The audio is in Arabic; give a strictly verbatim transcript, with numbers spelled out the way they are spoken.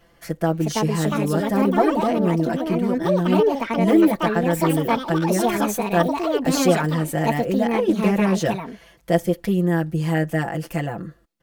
خطاب الجهاد والطالبان دائما يؤكدون أنهم لن يتعرضوا للأقليات خاصة الشيعة الهزارة. إلى أي درجة تثقين بهذا الكلام؟